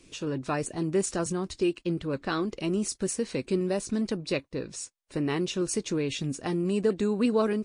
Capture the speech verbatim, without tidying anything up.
financial advice, and this does not take into account any specific investment objectives, financial situations, and neither do we warrant